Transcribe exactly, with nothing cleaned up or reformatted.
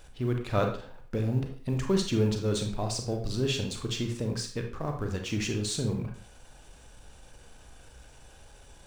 He would cut, bend, and twist you into those impossible positions which he thinks it proper that you should assume.